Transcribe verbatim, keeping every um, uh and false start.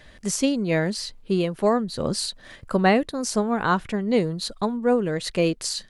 The seniors, he informs us, come out on summer afternoons on roller skates.